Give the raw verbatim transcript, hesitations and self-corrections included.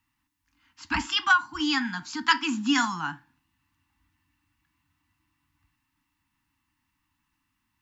Спасибо, охуенно. Все так и сделала.